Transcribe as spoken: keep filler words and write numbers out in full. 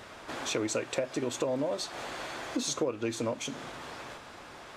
shall we say, tactical style knives, this is quite a decent option.